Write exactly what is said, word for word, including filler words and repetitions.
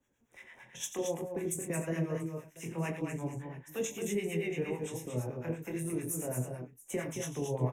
что, в принципе, отдает психологизму. С точки зрения Вебера общество характеризуется тем, что